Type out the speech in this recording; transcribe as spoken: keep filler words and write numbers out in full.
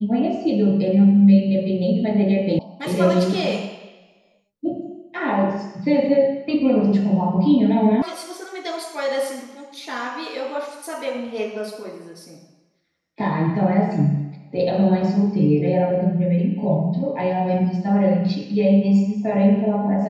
conhecido. Ele é um meio independente, mas ele é bem. Mas Ele é fala de meio. quê? Ah, você tem problema de contar um pouquinho, não, né? Se você não me der um spoiler assim do ponto-chave, eu gosto de saber o enredo das coisas, assim. Tá, então é assim. Tem- A mamãe é solteira, e ela vai ter um primeiro encontro, aí ela vai no restaurante, e aí nesse restaurante ela começa